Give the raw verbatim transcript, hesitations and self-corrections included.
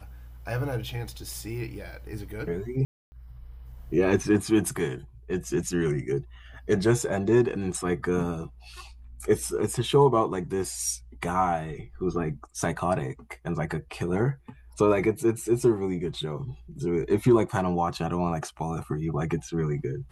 I haven't had a chance to see it yet. Is it good? Really? Yeah, it's it's it's good. It's it's really good. It just ended, and it's like uh, it's it's a show about like this guy who's like psychotic and like a killer. So like it's it's it's a really good show. It's really, if you like plan on watching, I don't want to like spoil it for you. Like it's really good.